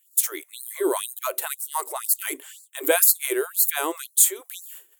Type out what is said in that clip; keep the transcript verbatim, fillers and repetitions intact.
Street in Huron about ten o'clock last night. Investigators found that two